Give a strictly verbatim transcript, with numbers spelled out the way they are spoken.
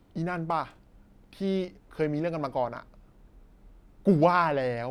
อีนั่นป่ะที่เคยมีเรื่องกันมาก่อนอะกูว่าแล้ว